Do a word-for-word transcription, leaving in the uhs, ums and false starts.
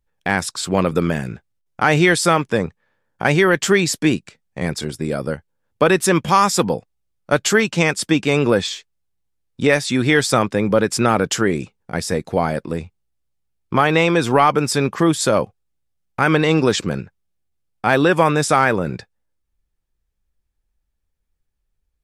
asks one of the men. I hear something. I hear a tree speak, answers the other. But it's impossible. A tree can't speak English. Yes, you hear something, but it's not a tree, I say quietly. My name is Robinson Crusoe. I'm an Englishman. I live on this island.